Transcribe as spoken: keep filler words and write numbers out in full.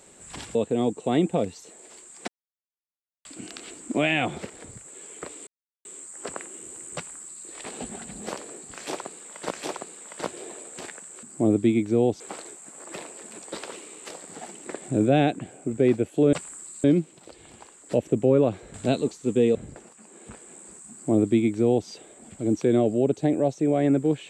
Like an old claim post. Wow. One of the big exhausts. Now that would be the flume off the boiler. That looks to be one of the big exhausts. I can see an old water tank rusting away in the bush.